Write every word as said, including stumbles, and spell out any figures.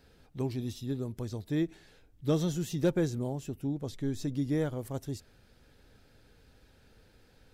Donc j'ai décidé de me présenter dans un souci d'apaisement surtout, parce que ces guéguerres fratricides